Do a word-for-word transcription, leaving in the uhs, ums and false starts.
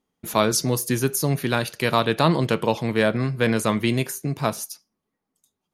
Jedenfalls muss die Sitzung vielleicht gerade dann unterbrochen werden, wenn es am wenigsten passt.